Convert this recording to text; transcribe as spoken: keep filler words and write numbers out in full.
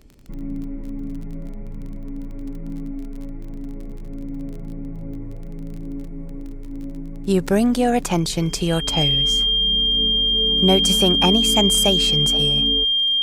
You bring your attention to your toes, noticing any sensations here